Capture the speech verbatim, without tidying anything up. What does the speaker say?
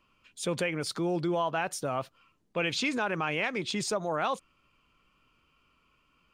still take them to school, do all that stuff. But if she's not in Miami, she's somewhere else,